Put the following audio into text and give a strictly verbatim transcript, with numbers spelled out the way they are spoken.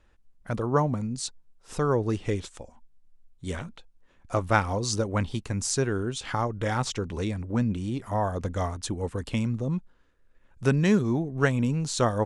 and the Romans thoroughly hateful. Yet avows that when he considers how dastardly and windy are the gods who overcame them, the new reigning sorrowful